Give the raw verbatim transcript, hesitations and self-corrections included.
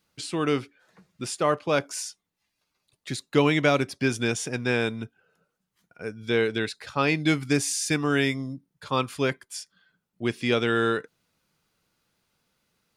sort of the Starplex just going about its business, and then uh, there there's kind of this simmering conflict with the other